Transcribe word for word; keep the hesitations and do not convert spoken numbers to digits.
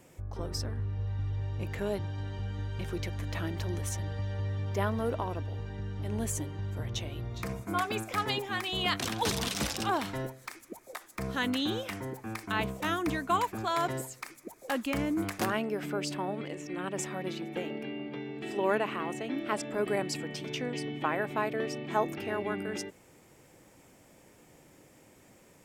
Closer? It could, if we took the time to listen. Download Audible and listen for a change. Mommy's coming, honey. Oh. Honey, I found your golf clubs. Again. Buying your first home is not as hard as you think. Florida Housing has programs for teachers, firefighters, healthcare workers,